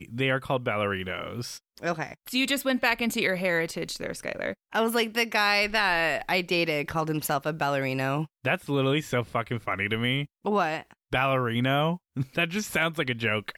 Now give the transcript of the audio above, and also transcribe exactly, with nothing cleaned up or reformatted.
They are called ballerinos. Okay. So you just went back into your heritage there, Skylar. I was like, the guy that I dated called himself a ballerino. That's literally so fucking funny to me. What? Ballerino? That just sounds like a joke.